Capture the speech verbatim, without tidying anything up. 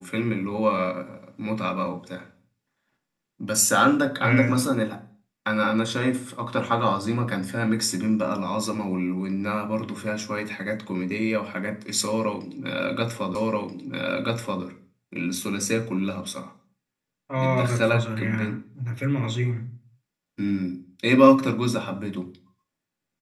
فيلم اللي هو متعة بقى وبتاع. بس عندك عندك امم مثلا ال... انا انا شايف اكتر حاجة عظيمة كان فيها ميكس بين بقى العظمة وال... وانها برضو فيها شوية حاجات كوميدية وحاجات إثارة. جاد فادر جاد فادر الثلاثية كلها بصراحة اه جاد فازر بتدخلك يا بين. ده فيلم عظيم. مم. ايه بقى اكتر جزء حبيته؟